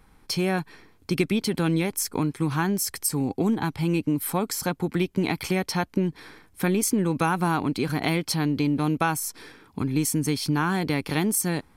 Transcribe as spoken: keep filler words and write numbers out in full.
Ter die Gebiete Donezk und Luhansk zu unabhängigen Volksrepubliken erklärt hatten, verließen Lubava und ihre Eltern den Donbass und ließen sich nahe der Grenze